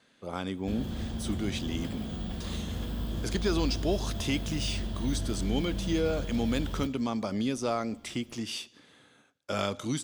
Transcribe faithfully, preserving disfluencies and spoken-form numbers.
Reinigung zu durchleben. Es gibt ja so einen Spruch, täglich grüßt das Murmeltier. Im Moment könnte man bei mir sagen, täglich äh, grüßt